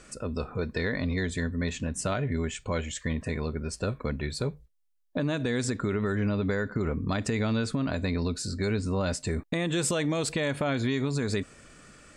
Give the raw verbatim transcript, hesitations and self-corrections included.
of the hood there, and here's your information inside. If you wish to pause your screen and take a look at this stuff, go ahead and do so. And that there's the CUDA version of the Barracuda. My take on this one, I think it looks as good as the last two. And just like most Cat five's vehicles, there's a